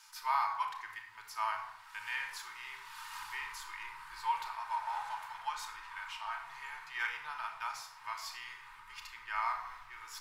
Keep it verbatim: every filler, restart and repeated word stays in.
zwar Gott gewidmet sein, der Nähe zu ihm, im Gebet zu ihm, sie sollte aber auch und vom äußerlichen Erscheinen her die erinnern an das, was sie in wichtigen Jahren ihres